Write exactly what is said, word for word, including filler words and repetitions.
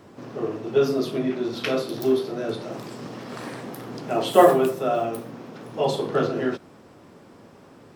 or the business we need to discuss is Lewiston Asda. I'll start with uh, also present here.